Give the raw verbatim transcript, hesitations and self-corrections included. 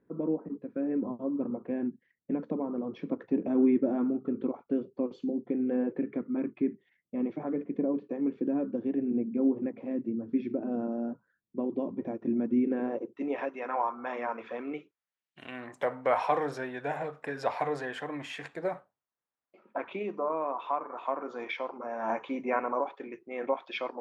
باروح أنت فاهم، أأجر مكان. هناك طبعًا الأنشطة كتير أوي بقى، ممكن تروح تغطس، ممكن آه، تركب مركب، يعني في حاجات كتير أوي تتعمل في دهب، ده غير إن الجو هناك هادي، ما فيش بقى ضوضاء بتاعة المدينة، الدنيا هادية نوعًا ما يعني فاهمني؟ مم. طب حر زي دهب كده، حر زي شرم الشيخ كده؟ أكيد آه، حر حر زي شرم، آه، أكيد يعني أنا رحت الاتنين، رحت شرم